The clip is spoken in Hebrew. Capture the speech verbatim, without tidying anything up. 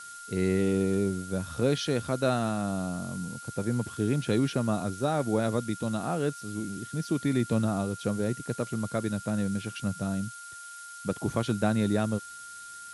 ואחרי שאחד הכתבים הבכירים שהיו שם עזב, הוא היה עבד בעיתון הארץ, אז הכניסו אותי לעיתון הארץ שם, והייתי כתב של מכבי נתניה במשך שנתיים, בתקופה של דניאל יאמר.